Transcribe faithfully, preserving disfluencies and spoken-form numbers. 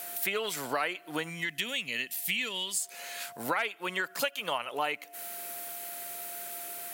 feels right when you're doing it. It feels right when you're clicking on it. Like,